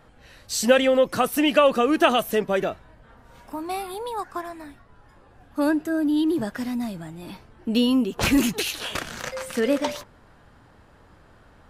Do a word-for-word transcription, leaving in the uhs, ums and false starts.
シナリオの霞ヶ丘詩羽先輩だ。ごめん、意味わからない。本当に意味わからないわね、倫理君。それが